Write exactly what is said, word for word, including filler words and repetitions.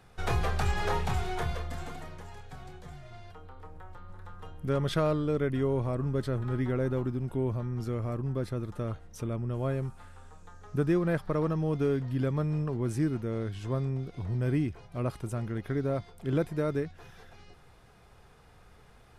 د مشال رادیو هارون بچا هنري غړای د اوریدونکو هم زه هارون بچا درته سلامونه وایم. د دیونه خبرونه مو د ګیلمن وزیر د ژوند هنري اړخ ته ځانګړی کړی دا. علت دا ده